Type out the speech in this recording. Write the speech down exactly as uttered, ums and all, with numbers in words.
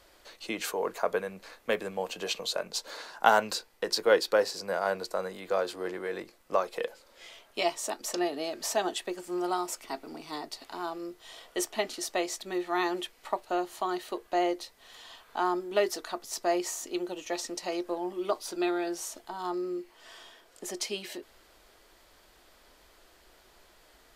huge forward cabin in maybe the more traditional sense. And it's a great space, isn't it? I understand that you guys really, really like it. Yes, absolutely. It was so much bigger than the last cabin we had. Um, there's plenty of space to move around, proper five foot bed, um, loads of cupboard space, even got a dressing table, lots of mirrors. Um, there's a T V.